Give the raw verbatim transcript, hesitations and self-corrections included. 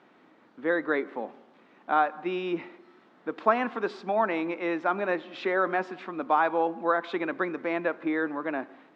Very grateful. Uh, the the plan for this morning is I'm going to share a message from the Bible. We're actually going to bring the band up here, and we're going to